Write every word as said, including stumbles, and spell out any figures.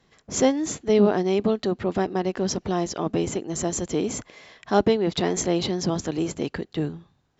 Since they were unable to provide medical supplies or basic necessities, helping with translations was the least they could do.